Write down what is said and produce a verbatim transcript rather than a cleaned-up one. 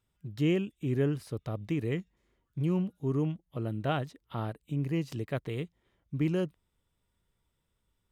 ᱜᱮᱞ ᱤᱨᱟᱹᱞ ᱥᱚᱛᱟᱵᱫᱤ ᱨᱮ ᱧᱩᱢ ᱩᱨᱩᱢ ᱳᱞᱱᱫᱟᱡ ᱟᱨ ᱤᱝᱨᱮᱡ ᱞᱮᱠᱟᱛᱮ ᱵᱤᱞᱟᱹᱫ